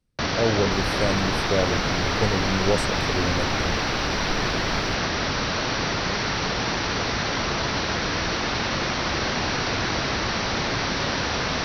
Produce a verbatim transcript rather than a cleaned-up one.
أول والثاني والثالث يكون من الوسط خلينا نحكي.